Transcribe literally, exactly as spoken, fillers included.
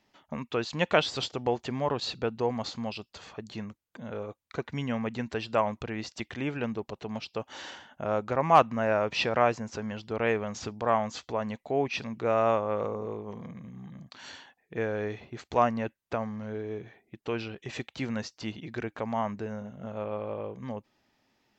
Ну, то есть мне кажется, что Балтимор у себя дома сможет в один, э, как минимум один тачдаун привести Кливленду, потому что э, громадная вообще разница между Рейвенс и Браунс в плане коучинга э, э, и в плане там э, и той же эффективности игры команды. Э, ну,